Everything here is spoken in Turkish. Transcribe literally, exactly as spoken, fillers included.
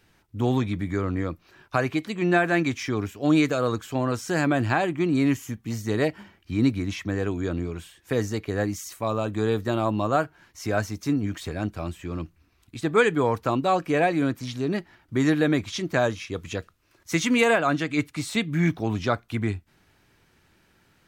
dolu gibi görünüyor. Hareketli günlerden geçiyoruz. on yedi Aralık sonrası hemen her gün yeni sürprizlere, yeni gelişmelere uyanıyoruz. Fezlekeler, istifalar, görevden almalar, siyasetin yükselen tansiyonu. İşte böyle bir ortamda halk yerel yöneticilerini belirlemek için tercih yapacak. Seçim yerel ancak etkisi büyük olacak gibi.